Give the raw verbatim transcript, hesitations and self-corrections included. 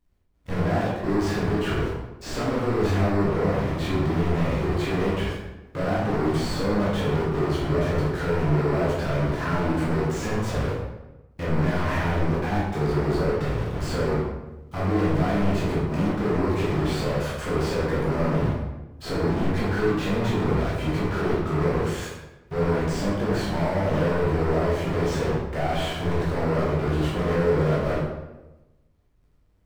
And that is habitual. Some of it is how we're born, it's your D N A, it's your nature. But I believe so much of it is what has occurred in your lifetime and how you've made sense of it, and now how you act as a result of it. So I'll be inviting you to take a deeper look at yourself for the sake of learning, so that you can create change in your life, you can create growth. Whether it's something small, an area of your life, you may say, gosh, things going well, but there's just one area that I'd like